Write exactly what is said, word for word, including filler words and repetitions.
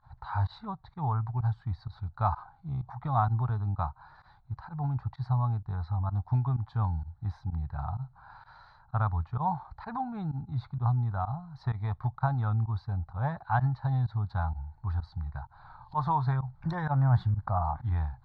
다시 어떻게 월북을 할 수 있었을까? 이 국경 안보라든가 이 탈북민 조치 상황에 대해서 많은 궁금증 있습니다. 알아보죠. 탈북민이시기도 합니다. 세계 북한연구센터의 안찬일 소장 모셨습니다. 어서 오세요. 네, 안녕하십니까. 예.